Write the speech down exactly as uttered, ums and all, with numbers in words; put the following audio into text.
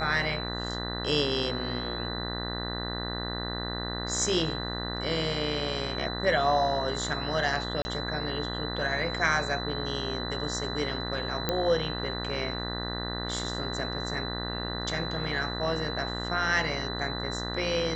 fare e sì, eh, però diciamo ora sto cercando di ristrutturare casa, quindi devo seguire un po' i lavori perché ci sono sempre, sempre centomila cose da fare, tante spese.